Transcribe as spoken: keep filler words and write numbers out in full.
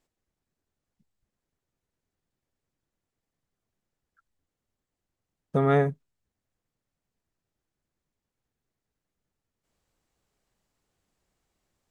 تمام.